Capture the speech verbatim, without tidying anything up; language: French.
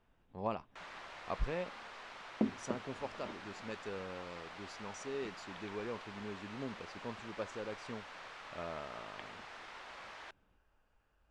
Voilà. Après, c'est inconfortable de se mettre, euh, de se lancer et de se dévoiler entre guillemets aux yeux du monde, parce que quand tu veux passer à l'action, euh,